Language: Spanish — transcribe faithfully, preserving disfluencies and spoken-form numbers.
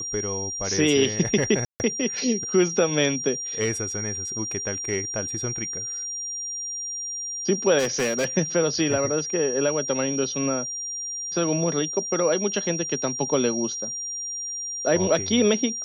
pero parece... Sí, justamente. Esas son esas. Uy, ¿qué tal, qué tal si son ricas? Sí puede ser, pero sí, la verdad es que el agua de tamarindo es una, es algo muy rico, pero hay mucha gente que tampoco le gusta. Hay, Ok. Aquí en México